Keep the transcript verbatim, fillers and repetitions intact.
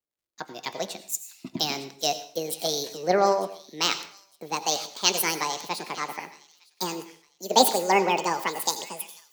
up in the Appalachians. And it is a literal map that they hand-designed by a professional cartographer. And you can basically learn where to go from this game because